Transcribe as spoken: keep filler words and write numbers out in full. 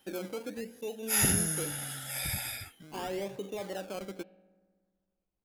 Pegou um pouco de fogo no minuto. Aí eu fui pro laboratório que eu